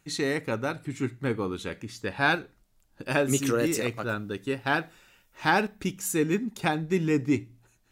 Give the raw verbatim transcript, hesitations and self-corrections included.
şeye kadar küçültmek olacak. İşte her L C D ekrandaki her her pikselin kendi L E D'i